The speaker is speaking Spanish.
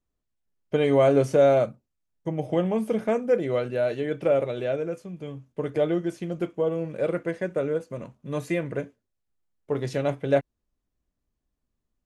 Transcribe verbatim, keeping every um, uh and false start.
Pero igual, o sea, como jugué en Monster Hunter, igual ya, ya hay otra realidad del asunto. Porque algo que sí no te puede dar un R P G, tal vez, bueno, no siempre, porque si hay unas peleas.